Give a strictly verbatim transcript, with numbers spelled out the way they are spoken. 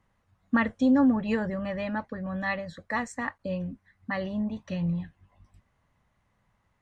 Martino murió de un edema pulmonar en su casa en Malindi, Kenia.